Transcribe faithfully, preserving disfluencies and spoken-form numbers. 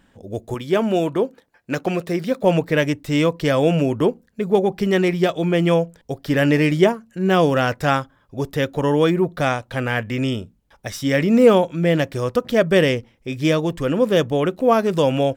gũkũria mũndũ na kũmũteithia kwamũkĩra gĩtĩo kĩa ũmũndũ nĩguo gũkinyanĩria ũmenyo, ũkiranĩrĩria na ũrata gũtekũrorwo iruka kana ndini. Aciari nĩo mena kĩhoto kĩa mbere gĩa gũtua nĩ mũthemba ũrĩkũ wa gĩthomo